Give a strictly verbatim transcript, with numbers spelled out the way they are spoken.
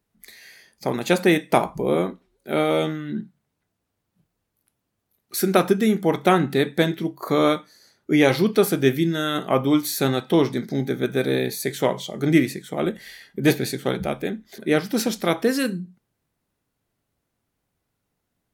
sau în această etapă um, sunt atât de importante pentru că îi ajută să devină adulți sănătoși din punct de vedere sexual sau gândirii sexuale, despre sexualitate, îi ajută să-și trateze